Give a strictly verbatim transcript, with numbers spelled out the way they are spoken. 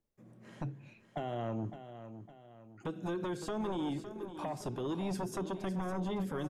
um, but there, there's so many possibilities with such a technology. For